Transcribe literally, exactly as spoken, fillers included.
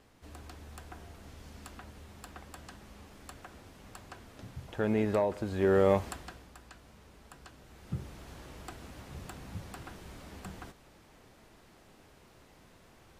Turn these all to zero.